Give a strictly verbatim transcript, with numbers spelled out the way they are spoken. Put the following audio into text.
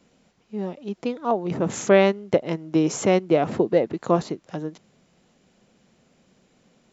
you are eating out with a friend that and they send their food back because it doesn't